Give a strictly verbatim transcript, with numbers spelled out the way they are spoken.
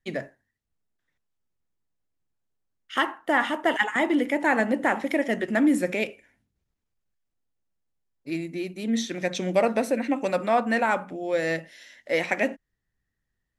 ايه ده؟ حتى حتى الالعاب اللي كانت على النت على فكره كانت بتنمي الذكاء. دي دي, دي مش ما كانتش مجرد بس ان احنا كنا بنقعد نلعب وحاجات.